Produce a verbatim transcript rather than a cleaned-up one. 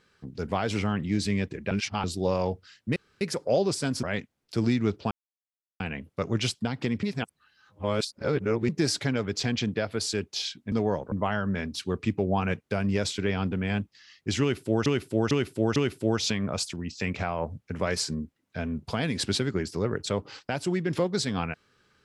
The advisors aren't using it. Their adoption is low. It makes all the sense, right, to lead with planning, but we're just not getting people. We this kind of attention deficit in the world environment where people want it done yesterday on demand is really force, really force, really force, really forcing us to rethink how advice and, and planning specifically is delivered. So that's what we've been focusing on.